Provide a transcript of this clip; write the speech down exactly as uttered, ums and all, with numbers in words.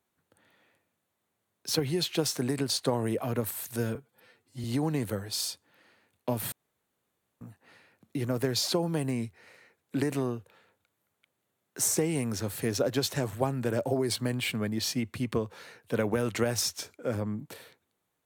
So here's just a little story out of the universe of, you know, there's so many little sayings of his. I just have one that I always mention when you see people that are well dressed, um,